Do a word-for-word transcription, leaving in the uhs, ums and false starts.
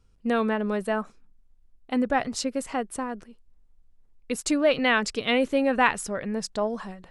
No, mademoiselle. And the Breton shook his head sadly. It's too late now to get anything of that sort in this dull head.